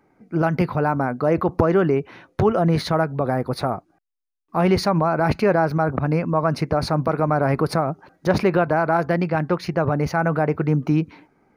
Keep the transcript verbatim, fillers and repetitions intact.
लन्टे खोलामा गएको पहिरोले पुल अनि सडक बगाएको छ। अहिलेसम्म राष्ट्रिय राजमार्ग भने मगनसित सम्पर्कमा रहेको छ, जसले गर्दा राजधानी गान्तोकसित भने सानो गाडीको निम्ति